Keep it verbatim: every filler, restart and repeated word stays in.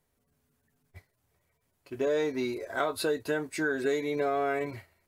Today the outside temperature is eighty-nine.